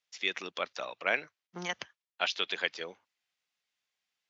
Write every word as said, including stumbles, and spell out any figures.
Светлый портал, правильно? Нет. А что ты хотел?